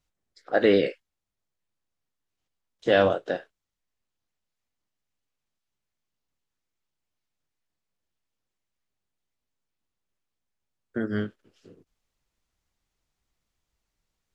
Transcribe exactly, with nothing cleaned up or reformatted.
अरे क्या बात है। हम्म हम्म।